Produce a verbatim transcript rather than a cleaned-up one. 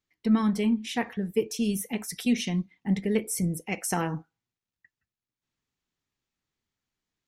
demanding Shaklovityi's execution and Golitsyn's exile.